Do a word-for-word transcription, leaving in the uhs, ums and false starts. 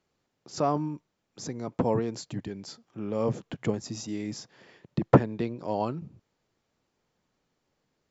some Singaporean students love to join C C As depending on